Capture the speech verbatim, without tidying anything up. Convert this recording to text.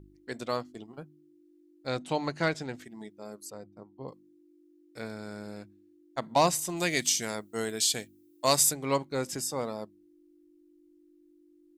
Bir dram filmi. Ee, Tom McCarthy'nin filmiydi abi zaten bu. Ee, ya Boston'da geçiyor abi böyle şey. Boston Globe gazetesi var abi.